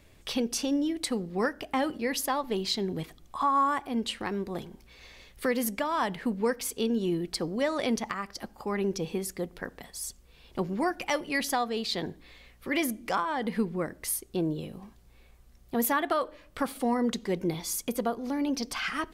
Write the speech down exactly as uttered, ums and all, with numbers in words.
Continue to work out your salvation with awe and trembling, for it is God who works in you to will and to act according to his good purpose. Now work out your salvation, for it is God who works in you. Now, it's not about performed goodness. It's about learning to tap